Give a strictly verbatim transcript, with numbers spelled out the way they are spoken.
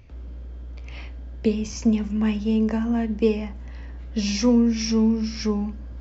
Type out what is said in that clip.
песня в моей голове жу жу жу